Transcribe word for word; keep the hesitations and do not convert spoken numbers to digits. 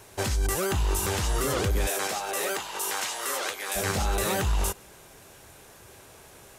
Look at that body. Look at that body.